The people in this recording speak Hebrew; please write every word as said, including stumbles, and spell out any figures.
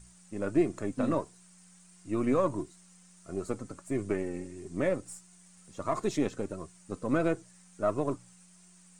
ילדים, קייטנות, יולי-אוגוסט, אני עושה את התקציב במרץ, שכחתי שיש קייטנות. זאת אומרת, לעבור על